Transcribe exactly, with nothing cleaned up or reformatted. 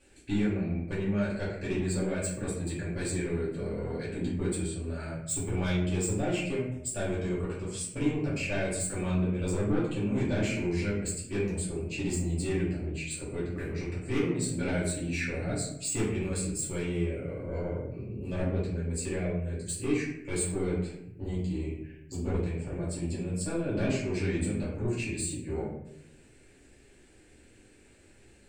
Пием понимают, как это реализовать, просто декомпозируют эту гипотезу на супермаленькие задачки, ставят ее как-то в спринт, общаются с командами разработки, ну и дальше уже постепенно, условно, через неделю там, или через какой-то промежуток времени собираются еще раз. Все приносят свои э, наработанные материалы на эту встречу, происходит некий сбор этой информации в единое целое, дальше уже идет аппрув через си пи о.